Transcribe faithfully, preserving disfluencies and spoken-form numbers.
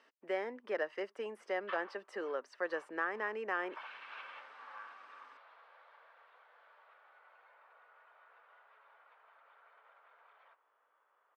Then get a fifteen-stem bunch of tulips for just nine ninety-nine.